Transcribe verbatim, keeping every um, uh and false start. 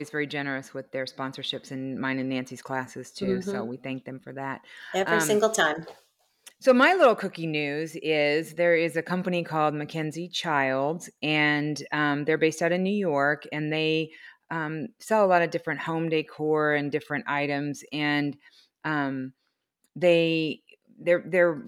very generous with their sponsorships in mine and Nancy's classes too. Mm-hmm. So we thank them for that. Every um, single time. So my little cookie news is there is a company called Mackenzie Childs, and um, they're based out of New York, and they um, sell a lot of different home decor and different items. And um, they they're they're